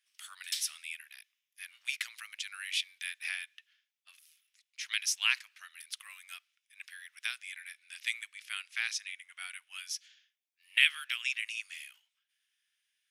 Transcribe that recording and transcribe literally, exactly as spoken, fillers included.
permanence on the internet. And we come from a generation that had a tremendous lack of permanence growing up in a period without the internet. And the thing that we found fascinating about it was never delete an email.